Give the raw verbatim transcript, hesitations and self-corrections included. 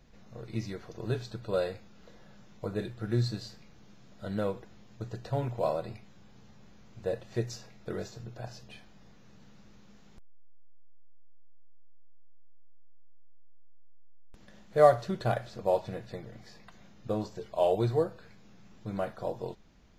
or easier for the lips to play, or that it produces a note with the tone quality that fits the rest of the passage. There are two types of alternate fingerings. Those that always work, we might call those